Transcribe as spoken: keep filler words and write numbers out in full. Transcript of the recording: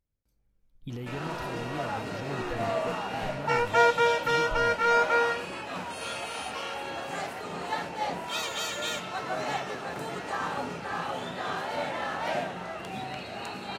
Il a également travaillé avec Jean Le